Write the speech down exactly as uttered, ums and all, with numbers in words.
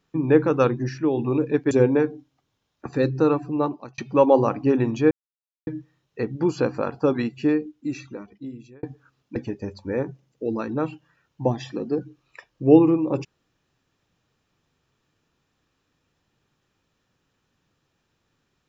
ne kadar güçlü olduğunu epey üzerine Fed tarafından açıklamalar gelince e, bu sefer tabii ki işler iyice hareket etmeye, olaylar başladı. Waller'ın açık